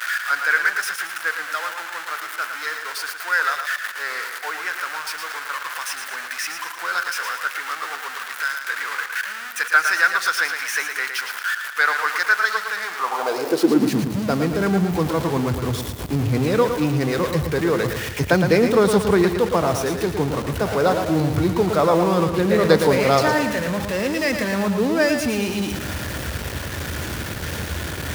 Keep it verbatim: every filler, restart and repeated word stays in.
Anteriormente se pintaban con contratistas diez, doce escuelas. Eh, hoy día estamos haciendo contratos para cincuenta y cinco escuelas que se van a estar firmando con contratistas exteriores. Se están sellando sesenta y seis techos. Pero ¿por qué te traigo este ejemplo? Porque me dijiste supervisión. También tenemos un contrato con nuestros ingenieros e ingenieros exteriores que están dentro de esos proyectos para hacer que el contratista pueda cumplir con cada uno de los términos del contrato. Y tenemos términos y tenemos dudas y... y...